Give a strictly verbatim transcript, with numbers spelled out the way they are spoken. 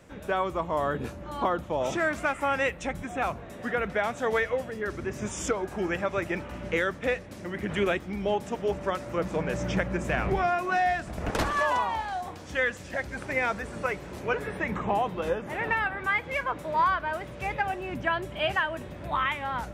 That was a hard, hard fall. Sure, so that's not it. Check this out. We gotta bounce our way over here, but this is so cool. They have like an air pit, and we can do like multiple front flips on this. Check this out. Whoa, Liz! Oh. Cheers, check this thing out. This is like, what is this thing called, Liz? I don't know, it reminds me of a blob. I was scared that when you jumped in, I would fly up.